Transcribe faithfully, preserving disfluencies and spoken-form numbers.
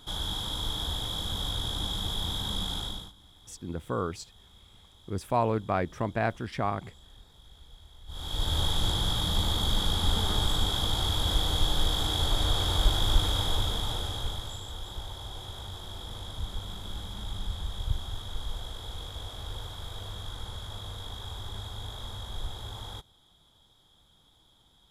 In the first. It was followed by Trump Aftershock,